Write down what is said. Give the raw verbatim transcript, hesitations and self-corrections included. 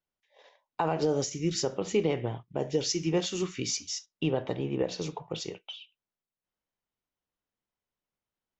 Abans de decidir-se pel cinema, va exercir diversos oficis i va tenir diverses ocupacions.